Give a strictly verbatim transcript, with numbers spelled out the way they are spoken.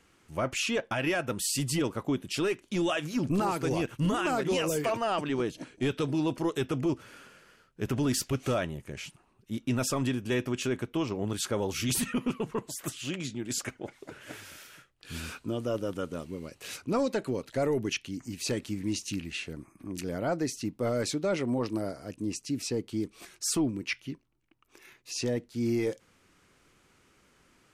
вообще, а рядом сидел какой-то человек и ловил нагло, просто не, нагло, нагло не останавливаясь. Это было, это, был, это было испытание, конечно. И, и на самом деле для этого человека тоже он рисковал жизнью, просто жизнью рисковал. Ну да, да, да, да, бывает. Ну вот так вот, коробочки и всякие вместилища для радости. Сюда же можно отнести всякие сумочки, всякие